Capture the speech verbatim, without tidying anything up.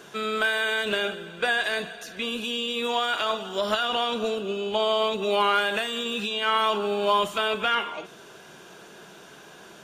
ما نبأت به وأظهره الله عليه عرف بعض